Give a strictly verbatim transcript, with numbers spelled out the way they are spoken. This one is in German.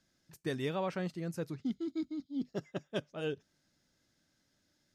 der Lehrer wahrscheinlich die ganze Zeit so, weil